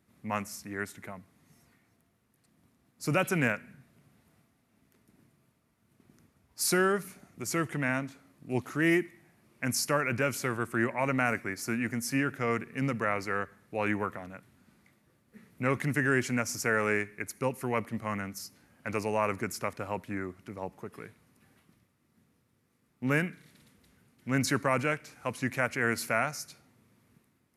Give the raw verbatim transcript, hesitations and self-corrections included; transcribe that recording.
months, years to come. So that's init. Serve, the serve command, will create and start a dev server for you automatically so that you can see your code in the browser while you work on it. No configuration necessarily. It's built for web components and does a lot of good stuff to help you develop quickly. Lint lints your project, helps you catch errors fast.